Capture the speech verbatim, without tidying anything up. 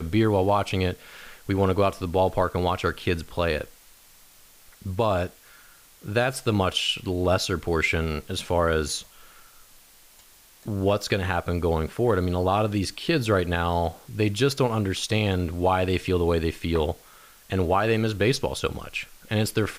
beer while watching it. We want to go out to the ballpark and watch our kids play it. But that's the much lesser portion as far as what's going to happen going forward. I mean, a lot of these kids right now, they just don't understand why they feel the way they feel and why they miss baseball so much. And it's their